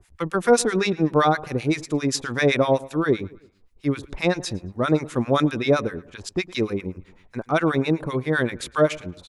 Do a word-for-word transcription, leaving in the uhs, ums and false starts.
But Professor Liedenbrock had hastily surveyed all three. He was panting, running from one to the other, gesticulating, and uttering incoherent expressions.